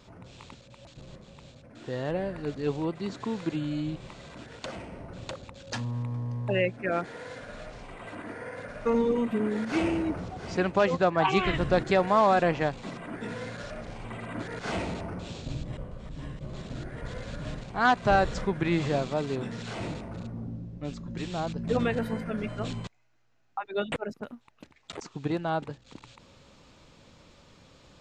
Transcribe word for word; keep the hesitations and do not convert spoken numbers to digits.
Pera, eu, eu vou descobrir. Olha aqui, ó. Você não pode dar uma dica que eu tô aqui há uma hora já. Ah, tá, descobri já, valeu. Não descobri nada. E como é que eu sou seu amigão? Amigão do coração. Descobri nada.